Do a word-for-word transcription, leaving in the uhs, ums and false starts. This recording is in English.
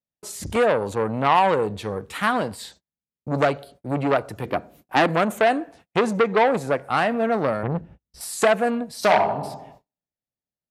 skills or knowledge or talents would like would you like to pick up? I had one friend, his big goal is he's like, I'm going to learn seven songs